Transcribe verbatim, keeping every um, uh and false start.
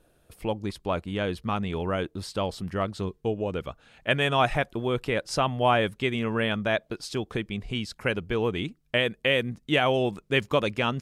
flog this bloke, he owes money or wrote, stole some drugs or, or whatever. And then I have to work out some way of getting around that but still keeping his credibility. And, and yeah, or they've got a gun